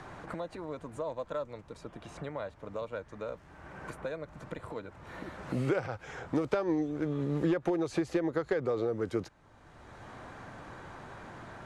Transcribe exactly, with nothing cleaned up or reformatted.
Локомотиву этот зал в Отрадном-то все-таки снимать продолжает, туда постоянно кто-то приходит. Да, но там, я понял, система какая должна быть. Вот